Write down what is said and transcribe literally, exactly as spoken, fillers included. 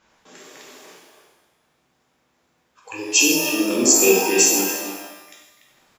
включи финская песня.